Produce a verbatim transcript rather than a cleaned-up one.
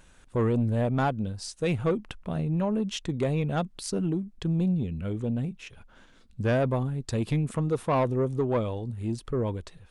for in their madness they hoped by knowledge to gain absolute dominion over nature, thereby taking from the Father of the world his prerogative.